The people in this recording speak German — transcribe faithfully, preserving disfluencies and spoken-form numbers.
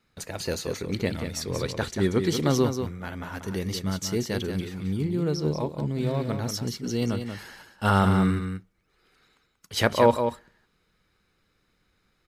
Das gab es ja Social Media noch nicht so, aber ich dachte mir wirklich immer so, warte mal, hatte der nicht mal erzählt, der hatte irgendwie Familie oder so, auch in New York und hast du nicht gesehen. Und ähm, ich habe auch